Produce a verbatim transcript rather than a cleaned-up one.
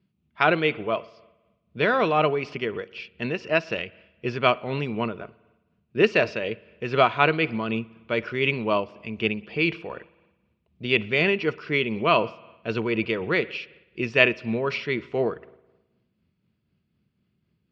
How to make wealth. There are a lot of ways to get rich, and this essay is about only one of them. This essay is about how to make money by creating wealth and getting paid for it. The advantage of creating wealth as a way to get rich is that it's more straightforward.